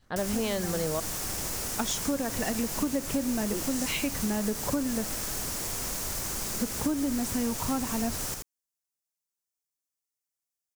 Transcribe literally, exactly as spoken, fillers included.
أنا بهين ماني وقت. أشكرك لأجل كل كلمة، لكل حكمة، لكل لكل ما سيقال على